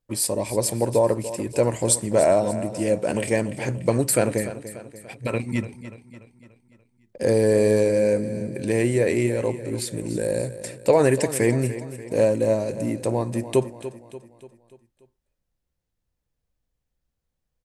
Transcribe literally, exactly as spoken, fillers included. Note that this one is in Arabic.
الصراحة بسمع برضه عربي كتير، تامر حسني بقى، عمرو دياب، أنغام، بحب بموت في أنغام. بحب أنغام جدا. آم، اللي هي إيه يا رب بسم الله، طبعا يا ريتك فاهمني. لا لا، دي طبعا دي التوب.